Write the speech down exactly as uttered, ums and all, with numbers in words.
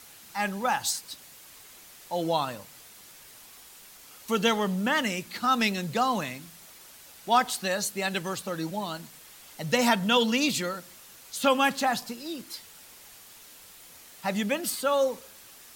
and rest a while. For there were many coming and going. Watch this, the end of verse thirty-one. And they had no leisure so much as to eat. Have you been so